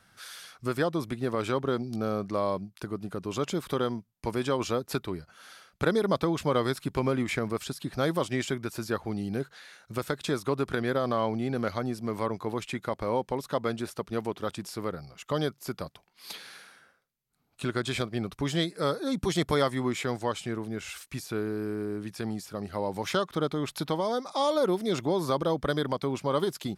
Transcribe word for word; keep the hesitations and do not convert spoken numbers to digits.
wywiadu Zbigniewa Ziobry dla tygodnika Do Rzeczy, w którym powiedział, że, cytuję, premier Mateusz Morawiecki pomylił się we wszystkich najważniejszych decyzjach unijnych. W efekcie zgody premiera na unijny mechanizm warunkowości K P O Polska będzie stopniowo tracić suwerenność. Koniec cytatu. Kilkadziesiąt minut później i później pojawiły się właśnie również wpisy wiceministra Michała Wosia, które to już cytowałem, ale również głos zabrał premier Mateusz Morawiecki,